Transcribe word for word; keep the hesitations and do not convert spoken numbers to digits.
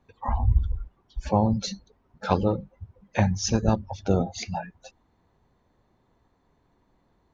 Font, color, and setup of the slide.